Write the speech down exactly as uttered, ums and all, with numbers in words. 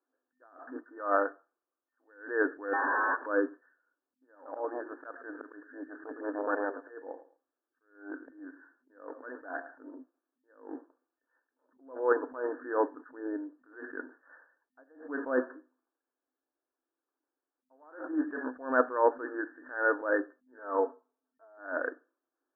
got P P R to where it is, where it's like, you know, all these receptions are basically just like leaving money on the table for these, you know, running backs and, you know, leveling the playing field between positions. I think with like a lot of these different formats are also used to kind of like, you know, uh,